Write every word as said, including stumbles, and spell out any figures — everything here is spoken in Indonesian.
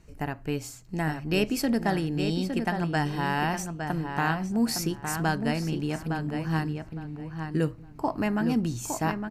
terapis. Nah, di episode kali ini nah, episode kita, kali ngebahas ini kita ngebahas tentang musik tentang sebagai musik media penyembuhan. Loh, kok memangnya Loh, bisa? Kok memang